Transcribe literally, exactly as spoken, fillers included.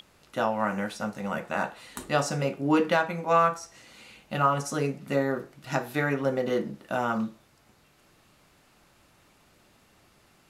Delrin or something like that. They also make wood dapping blocks, and honestly they have very limited um,